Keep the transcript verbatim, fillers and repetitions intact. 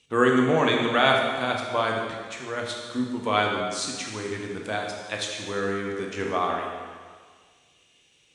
During the morning, the raft passed by the picturesque group of islands situated in the vast estuary of the Javari.